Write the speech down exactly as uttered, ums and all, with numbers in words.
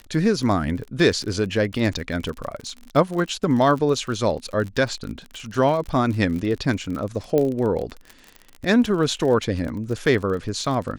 To his mind, this is a gigantic enterprise, of which the marvelous results are destined to draw upon him the attention of the whole world, and to restore to him the favor of his sovereign.